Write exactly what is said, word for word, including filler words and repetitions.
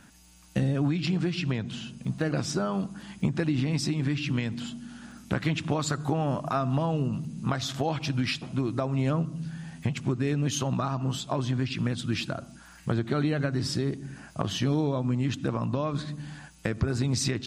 é, o I de investimentos, integração, inteligência e investimentos, para que a gente possa, com a mão mais forte do, do, da União, a gente poder nos somarmos aos investimentos do Estado. Mas eu quero lhe agradecer ao senhor, ao ministro Lewandowski, é, pelas iniciativas